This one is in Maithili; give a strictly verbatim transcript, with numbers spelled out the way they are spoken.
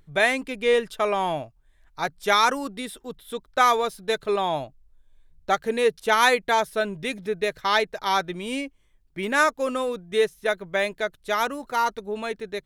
बैंक गेल छलौं आ' चारू दिस उत्सुकतावश देखलौं, तखने चारि टा संदिग्ध देखाइत आदमी बिना कोनो उद्देश्यक बैंकक चारू कात घुमैत देखलौं।